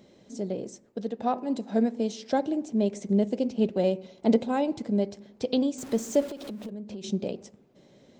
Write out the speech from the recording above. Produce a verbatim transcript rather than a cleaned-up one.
delays, with the Department of Home Affairs struggling to make significant headway and declining to commit to any specific implementation date.